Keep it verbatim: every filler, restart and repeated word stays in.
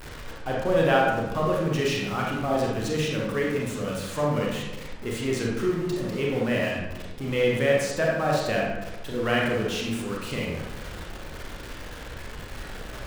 I pointed out that the public magician occupies a position of great influence from which, if he is a prudent and able man, he may advance step by step to the rank of a chief or king.